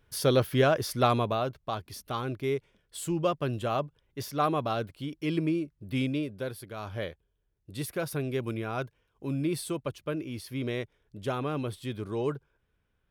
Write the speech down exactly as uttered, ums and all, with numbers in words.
سلفیہ اسلام آباد پاکستان کے صوبہ پنجاب اسلام آباد کی علمی دینی درس گاہ ہے جس کا سنگ بنیاد انیس سو پچپن عیسوی میں جامع مسجد روڈ.